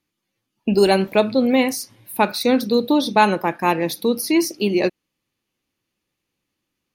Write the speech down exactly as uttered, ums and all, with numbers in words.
Durant prop d'un mes, faccions d'hutus van atacar els tutsis i els